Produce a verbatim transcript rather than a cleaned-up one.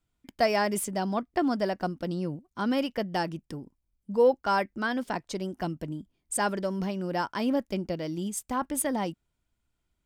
ತಯಾರಿಸಿದ ಮೊಟ್ಟಮೊದಲ ಕಂಪನಿಯು ಅಮೆರಿಕದ್ದಾಗಿತ್ತು, ಗೋ-ಕಾರ್ಟ್ ಮ್ಯಾನುಫ್ಯಾಕ್ಚರಿಂಗ್ ಕಂಪನಿ, ಸಾವಿರದ ಒಂಬೈನೂರ ಐವತ್ತೆಂಟರಲ್ಲಿ ಸ್ಥಾಪಿಸಲಾಯಿತು.